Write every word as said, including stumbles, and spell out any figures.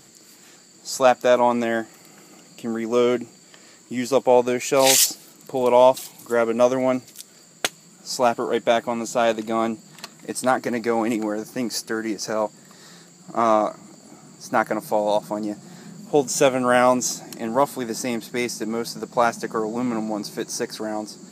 slap that on there, can reload, use up all those shells, pull it off, grab another one, slap it right back on the side of the gun. It's not going to go anywhere. The thing's sturdy as hell. Uh, it's not going to fall off on you. Holds seven rounds in roughly the same space that most of the plastic or aluminum ones fit six rounds.